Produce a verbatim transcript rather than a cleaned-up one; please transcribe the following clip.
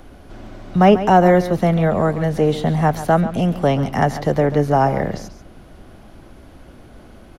Might others within your organization have some inkling as to their desires?